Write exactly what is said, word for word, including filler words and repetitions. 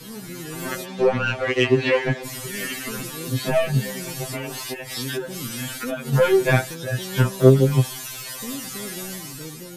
Access to all